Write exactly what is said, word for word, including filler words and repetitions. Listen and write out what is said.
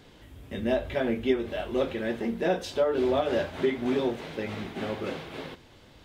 And that kind of gave it that look, and I think that started a lot of that big wheel thing, you know, but